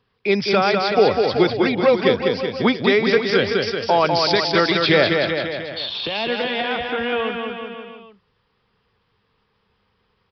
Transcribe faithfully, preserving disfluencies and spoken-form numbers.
Inside, Inside Sports, Sports with Reed Wilkins, weekdays at six on six thirty C H E D. Saturday afternoon.